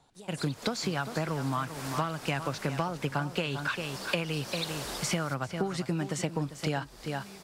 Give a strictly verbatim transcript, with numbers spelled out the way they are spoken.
Järkynyt tosiaan perumaan Valkeakosken Valtikan keikan. Eli seuraavat kuusikymmentä sekuntia